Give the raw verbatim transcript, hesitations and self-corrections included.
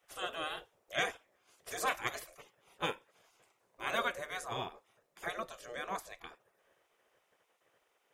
투자줘요? 예, 죄송합니다. 알겠습니다. 응. 만약을 대비해서 파일럿도 준비해놓았으니까